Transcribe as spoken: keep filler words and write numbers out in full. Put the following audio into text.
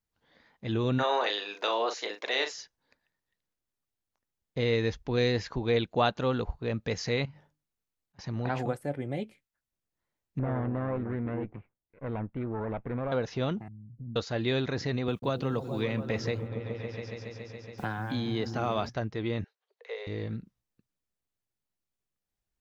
El uno, el dos y el tres. Eh, después jugué el cuatro, lo jugué en P C hace Ah, mucho. ¿jugaste el remake? No, no el remake, el antiguo, la primera versión. Cuando salió el Resident Evil cuatro lo jugué en P C y Ah, estaba ya. bastante bien. Em,